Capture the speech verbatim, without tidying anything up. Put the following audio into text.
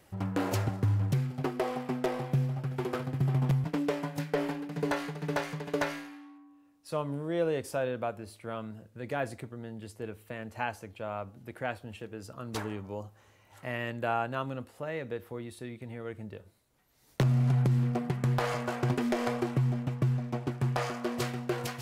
So I'm really excited about this drum. The guys at Cooperman just did a fantastic job. The craftsmanship is unbelievable. And uh, now I'm going to play a bit for you so you can hear what it can do.